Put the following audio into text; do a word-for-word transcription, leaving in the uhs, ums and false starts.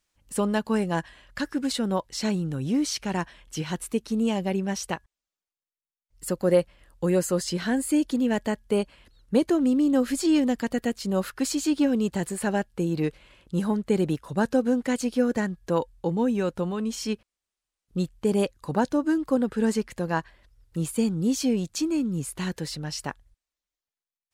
そんな声が各部署の社員の有志から自発的に上がりました。そこでおよそ四半世紀にわたって目と耳の不自由な方たちの福祉事業に携わっている日本テレビ小鳩文化事業団と思いを共にし、日テレ小鳩文庫のプロジェクトがにせんにじゅういちねんにスタートしました。